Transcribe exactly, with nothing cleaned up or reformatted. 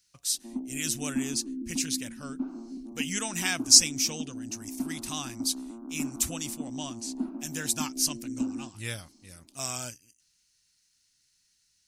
It is what it is. Pitchers get hurt. But you don't have the same shoulder injury three times in twenty-four months, and there's not something going on. Yeah, yeah. Uh,